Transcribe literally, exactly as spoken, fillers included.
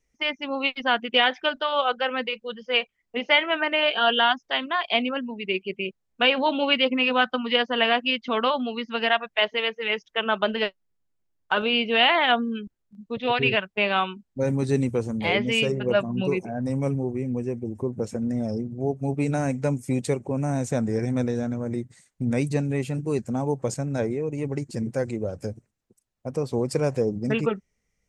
ऐसी ऐसी मूवीज आती थी। आजकल तो अगर मैं देखूं, जैसे रिसेंट में मैंने लास्ट टाइम ना एनिमल मूवी देखी थी। भाई वो मूवी देखने के बाद तो मुझे ऐसा लगा कि छोड़ो, मूवीज वगैरह पे पैसे वैसे वेस्ट करना बंद कर, अभी जो है हम कुछ और ही करते हैं काम। भाई मुझे नहीं पसंद आई, मैं ऐसी सही मतलब बताऊं तो मूवी थी। एनिमल मूवी मुझे बिल्कुल पसंद नहीं आई। वो मूवी ना एकदम फ्यूचर को ना ऐसे अंधेरे में ले जाने वाली, नई जनरेशन को इतना वो पसंद आई है, और ये बड़ी चिंता की बात है। मैं तो सोच रहा था एक दिन कि बिल्कुल